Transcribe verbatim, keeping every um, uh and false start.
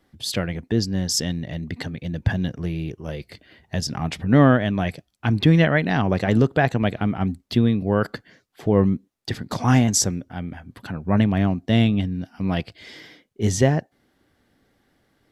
starting a business and and becoming independently, like as an entrepreneur. And like I'm doing that right now. Like I look back, I'm like I'm I'm doing work for different clients. I'm I'm kind of running my own thing, and I'm like, is that